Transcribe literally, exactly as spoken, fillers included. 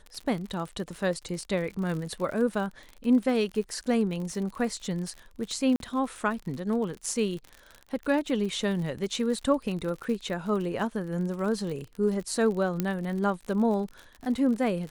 spent after the first hysteric moments were over in vague exclaimings and questions which seemed half frightened and all at sea, had gradually shown her that she was talking to a creature wholly other than the Rosalie who had so well known and loved them all, and whom they had